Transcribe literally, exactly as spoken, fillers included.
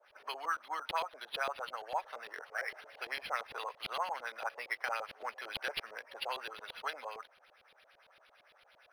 But we're we're talking to Giles has no walks on the year, right? So he was trying to fill up zone, and I think it kind of went to his detriment because Jose was in swing mode.